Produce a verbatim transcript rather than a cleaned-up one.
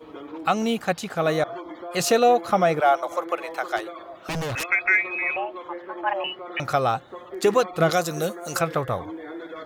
आंनि खाथि-खालायाव एसेल' खामायग्रा नखरफोरनि थाखाय होनो हानाय आंखालआ जोबोद रागा जोंनो ओंखारथावथाव।